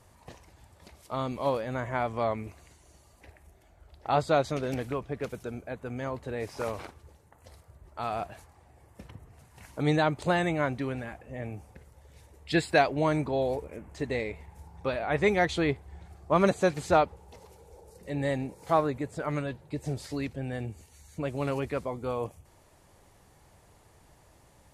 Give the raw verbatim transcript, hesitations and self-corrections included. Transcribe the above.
Um, oh, and I have, um, I also have something to go pick up at the at the mail today. So, uh, I mean, I'm planning on doing that, and just that one goal today. But I think actually, well, I'm gonna set this up, and then probably get some, I'm gonna get some sleep, and then like when I wake up, I'll go